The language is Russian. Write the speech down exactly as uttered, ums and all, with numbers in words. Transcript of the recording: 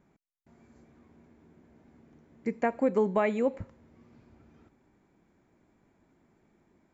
ты такой долбоеб